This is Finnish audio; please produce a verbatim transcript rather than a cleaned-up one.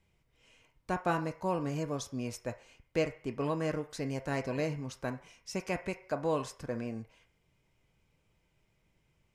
Tapaamme kolme hevosmiestä, Pertti Blomeruksen ja Taito Lehmustan sekä Pekka Bollströmin.